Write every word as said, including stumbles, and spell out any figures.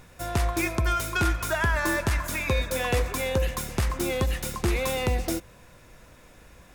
И тут, тут так, и тебя нет, нет, нет.